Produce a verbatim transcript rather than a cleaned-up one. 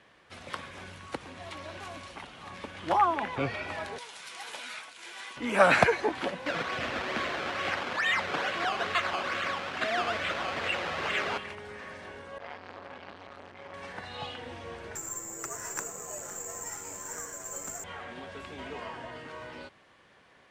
Wow! Iya.